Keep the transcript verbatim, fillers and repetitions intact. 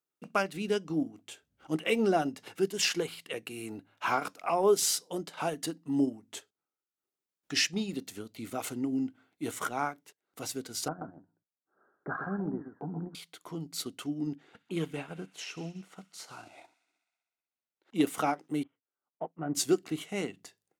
bald wieder gut, und England wird es schlecht ergehen, hart aus und haltet Mut. Geschmiedet wird die Waffe nun, ihr fragt, was wird es sein? Geheimnis, um nicht kundzutun, ihr werdet's schon verzeihen. Ihr fragt mich, ob man's wirklich hält.